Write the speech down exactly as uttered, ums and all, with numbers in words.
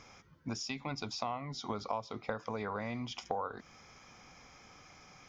The sequence of songs was also carefully arranged for